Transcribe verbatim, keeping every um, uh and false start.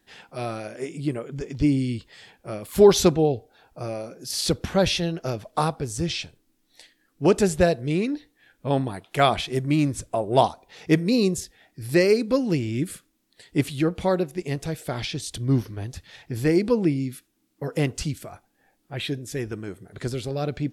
uh, you know, the, the uh, forcible uh, suppression of opposition. What does that mean? Oh my gosh, it means a lot. It means they believe, if you're part of the anti-fascist movement, they believe, or Antifa, I shouldn't say the movement, because there's a lot of people